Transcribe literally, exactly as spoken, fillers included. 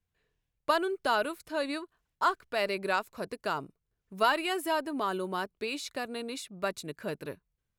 پنُن تعارُف تھٲوِو اکھ پیراگراف کھۄتہٕ کم، واریاہ زیادٕ معلوٗمات پیش کرنہٕ نِش بچنہٕ خٲطرٕ۔